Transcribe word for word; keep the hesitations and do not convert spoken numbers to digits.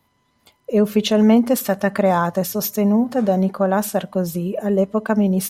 È ufficialmente stata creata e sostenuta da Nicolas Sarkozy, all'epoca ministro